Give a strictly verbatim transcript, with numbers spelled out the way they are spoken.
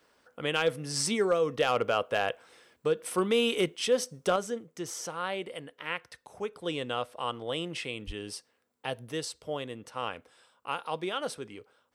I mean, I have zero doubt about that. But for me, it just doesn't decide and act quickly enough on lane changes at this point in time. I- I'll be honest with you.